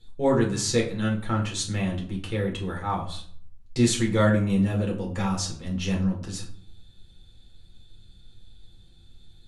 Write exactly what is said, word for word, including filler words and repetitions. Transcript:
ordered the sick and unconscious man to be carried to her house, disregarding the inevitable gossip and general dis-